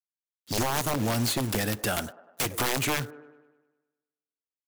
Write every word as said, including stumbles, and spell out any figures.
You're the ones who get it done. At Grainger,